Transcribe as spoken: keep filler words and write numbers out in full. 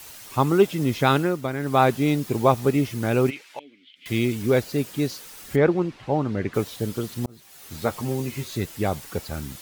حملٕچ نشانہٕ بنن واجیٚنۍ تٔرۄہُ ؤرِش میلوری اووَن چھِ یوٗ ایس اے کِس فیئرون تھرون میڈیکل سینٹرَس منٛز زخمَو نِش صحت یاب گژھان۔